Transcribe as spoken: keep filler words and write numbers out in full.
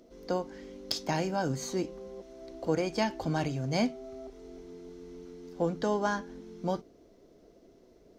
と期待は薄い。これじゃ困るよね。本当はもっ